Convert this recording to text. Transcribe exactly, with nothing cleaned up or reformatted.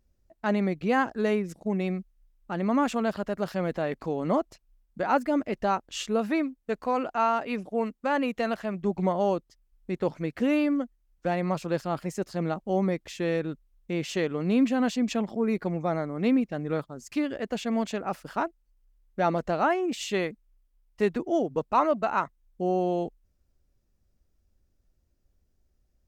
אני מגיע לאבחונים, אני ממש הולך לתת לכם את העקרונות, ואז גם את השלבים בכל האבחון, ואני אתן לכם דוגמאות מתוך מקרים, ואני ממש הולך להכניס אתכם לעומק של שאלונים שאנשים שלחו לי, כמובן אנונימית, אני לא יכול להזכיר את השמות של אף אחד, והמטרה היא שתדעו בפעם הבאה, או